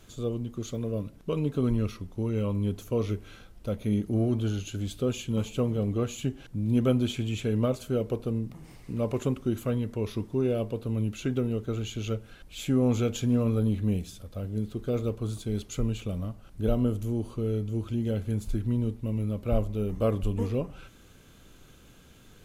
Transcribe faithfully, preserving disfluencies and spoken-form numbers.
Zawodnik uszanowany, bo on nikogo nie oszukuje, on nie tworzy takiej ułudy rzeczywistości, no ściągam gości, nie będę się dzisiaj martwił, a potem na początku ich fajnie pooszukuję, a potem oni przyjdą i okaże się, że siłą rzeczy nie mam dla nich miejsca, tak? Więc tu każda pozycja jest przemyślana. Gramy w dwóch, dwóch ligach, więc tych minut mamy naprawdę bardzo dużo.